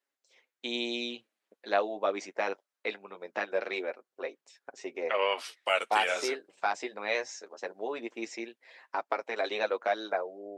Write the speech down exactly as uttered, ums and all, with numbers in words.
Y la U va a visitar el Monumental de River Plate. Así que oh, fácil, fácil no es, va a ser muy difícil. Aparte de la liga local, la U